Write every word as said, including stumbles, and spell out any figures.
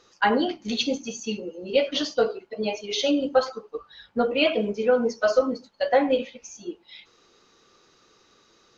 Они личности сильные, нередко жестокие в принятии решений и поступках, но при этом наделенные способностью к тотальной рефлексии.